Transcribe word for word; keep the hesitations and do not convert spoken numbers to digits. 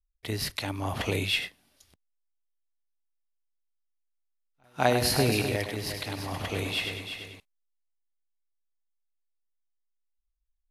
It is camouflage. I say that is camouflage.